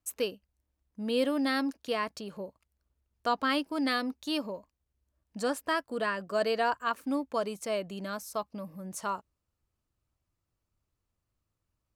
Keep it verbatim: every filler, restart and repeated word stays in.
नमस्ते, मेरो नाम क्याटी हो, तपाईँको नाम के हो, जस्ता कुरा गरेर आफ्नो परिचय दिन सक्नुहुन्छ।